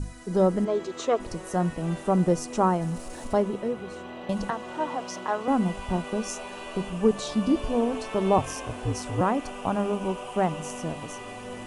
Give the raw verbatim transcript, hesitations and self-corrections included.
The Urbinate detracted something from this triumph by the overstrained and perhaps ironic pathos with which he deplored the loss of his right honorable friend's service.